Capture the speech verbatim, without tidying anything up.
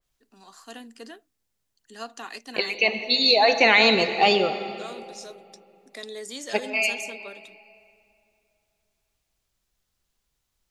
مؤخرا كده، اللي هو بتاع ايتن اللي كان عامر. فيه ايتن عامر، ايوه. اه بالظبط، كان لذيذ قوي فاكراه. المسلسل برضو.